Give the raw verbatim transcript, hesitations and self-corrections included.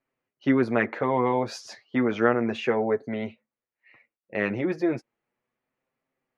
He was my co-host. He was running the show with me, and he was doing